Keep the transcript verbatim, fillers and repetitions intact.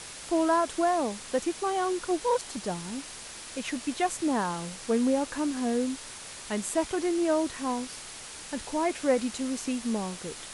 fall out well that if my uncle was to die, it should be just now, when we are come home, and settled in the old house, and quite ready to receive Margaret.